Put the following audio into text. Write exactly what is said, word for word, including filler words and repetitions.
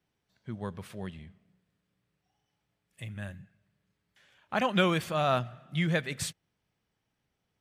who were before you. Amen. I don't know if uh, you have experienced